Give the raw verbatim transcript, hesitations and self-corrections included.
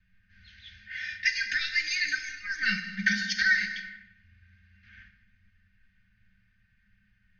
Then you probably need a new water mount because it's cracked.